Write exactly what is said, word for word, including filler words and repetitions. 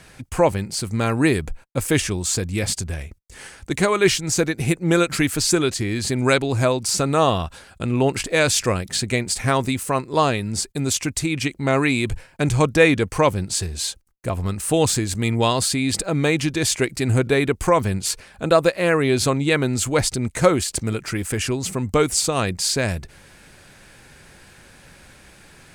province of Marib, officials said yesterday. The coalition said it hit military facilities in rebel-held Sana'a and launched airstrikes against Houthi front lines in the strategic Marib and Hodeidah provinces. Government forces, meanwhile, seized a major district in Hodeidah province and other areas on Yemen's western coast, military officials from both sides said.